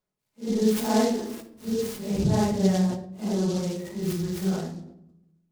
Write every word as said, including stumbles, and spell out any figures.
It is decided to stay back there and await his return.